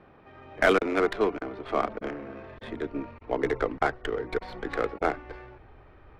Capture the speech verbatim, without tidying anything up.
Ellen never told me I was a father. She didn't want me to come back to her just because of that.